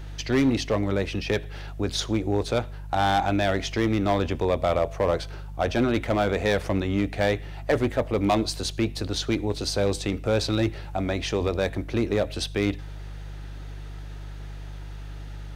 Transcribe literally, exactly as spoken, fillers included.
extremely strong relationship with Sweetwater, uh, and they're extremely knowledgeable about our products. I generally come over here from the U K every couple of months to speak to the Sweetwater sales team personally and make sure that they're completely up to speed.